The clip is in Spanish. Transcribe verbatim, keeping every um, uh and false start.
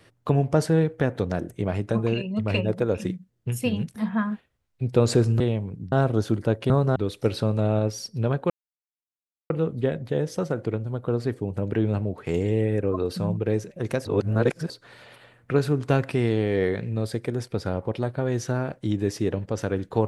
como un paseo peatonal, Ok, imagínate, ok, imagínatelo ok. así. Ujú. Sí, ajá. Entonces, eh, nada, resulta que no, nada, dos personas, no me acuerdo, ya, ya a estas alturas no me acuerdo si fue un hombre y una mujer o dos Mm. hombres, el caso, o una pareja. Resulta que no sé qué les pasaba por la cabeza y decidieron pasar el corte